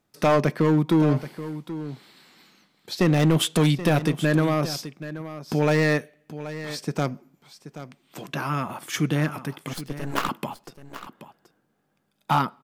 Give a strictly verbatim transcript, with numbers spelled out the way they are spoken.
dostal takovou tu, takovou tu prostě najednou stojíte a teď najednou vás poleje, poleje prostě ta, prostě ta voda a všude a teď prostě ten nápad. A